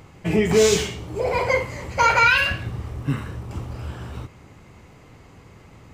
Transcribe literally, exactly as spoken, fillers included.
He's it.